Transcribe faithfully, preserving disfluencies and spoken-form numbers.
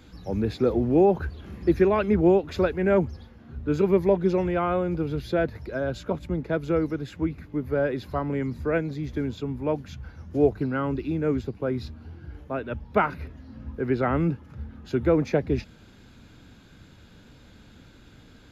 on this little walk. If you like me walks, let me know. There's other vloggers on the island, as I've said. uh, Scotsman Kev's over this week with uh, his family and friends. He's doing some vlogs walking around. He knows the place like the back of his hand, so go and check his